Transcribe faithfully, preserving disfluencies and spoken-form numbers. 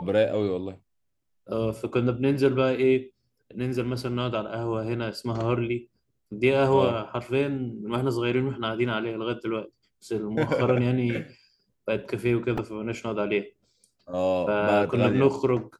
برايق قوي والله. آه، فكنا بننزل بقى ايه، ننزل مثلا نقعد على قهوة هنا اسمها هارلي. دي اه. قهوة حرفيا من واحنا صغيرين واحنا قاعدين عليها لغاية دلوقتي، بس مؤخرا يعني بقت كافيه وكده فمبقناش نقعد عليها. اه بقت فكنا غالية. بنخرج.